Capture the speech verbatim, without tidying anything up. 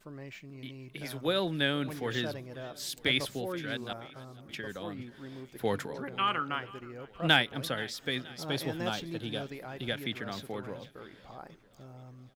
information you need. He's um, well known for his Space Wolf Dreadnought featured um, on Forge World. Dreadnought or Knight? Video, Knight. I'm sorry, Space Space uh, Wolf Knight that he got he got featured on Forge World. Um,